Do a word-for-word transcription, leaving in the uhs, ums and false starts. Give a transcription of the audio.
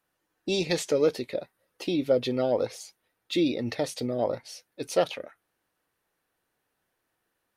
E. histolytica, T. vaginalis, G. intestinalis, et cetera.